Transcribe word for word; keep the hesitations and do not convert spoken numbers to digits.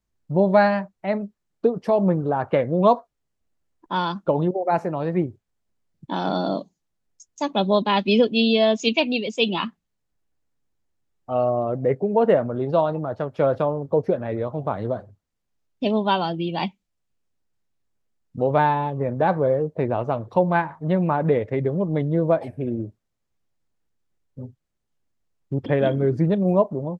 Vô va, em tự cho mình là kẻ ngu ngốc. Ờ, Cậu nghĩ vô va sẽ nói cái gì? ờ, chắc là vô va, ví dụ như ờ, xin phép đi vệ sinh à? Ờ, đấy cũng có thể là một lý do, nhưng mà trong chờ trong câu chuyện này thì nó không phải như vậy. Thế vô va bảo gì vậy? Vô va liền đáp với thầy giáo rằng không ạ, nhưng mà để thầy đứng một mình như vậy thì thì thầy là người duy nhất ngu ngốc đúng không?